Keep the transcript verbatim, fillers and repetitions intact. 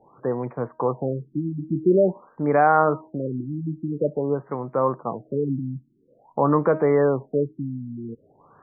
de muchas cosas. Y si tú las miras normalmente, nunca te habías preguntado el trasfondo, o nunca te habías puesto